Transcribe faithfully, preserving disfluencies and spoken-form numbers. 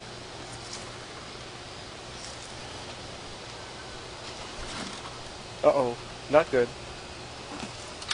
Uh-oh, not good.